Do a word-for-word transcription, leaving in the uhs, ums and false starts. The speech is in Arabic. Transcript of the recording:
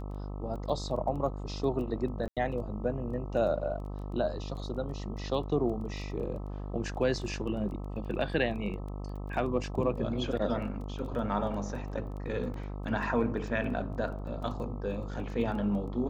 وهتأثر عمرك في الشغل جدا يعني، وهتبان ان انت لا الشخص ده مش مش شاطر ومش ومش كويس في الشغلانه دي. ففي الاخر يعني حابب اشكرك ان انت شكرا شكرا على نصيحتك. انا هحاول بالفعل ابدا اخد خلفيه عن الموضوع